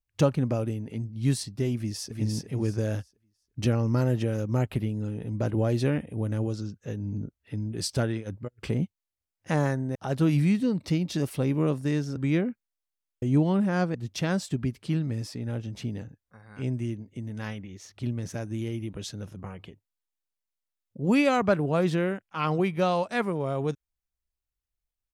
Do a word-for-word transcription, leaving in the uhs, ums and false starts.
talking about in, in U C Davis in, with a general manager marketing in Budweiser when I was in, in studying at Berkeley. And I thought, if you don't change the flavor of this beer, you won't have the chance to beat Quilmes in Argentina uh-huh. in the in the nineties. Quilmes had the eighty percent of the market. We are Budweiser, and we go everywhere with